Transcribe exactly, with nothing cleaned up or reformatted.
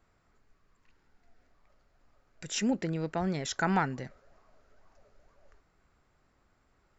почему ты не выполняешь команды